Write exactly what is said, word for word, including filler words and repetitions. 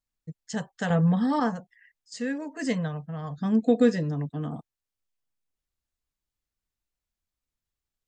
言っちゃったら、まあ、中国人なのかな韓国人なのかな。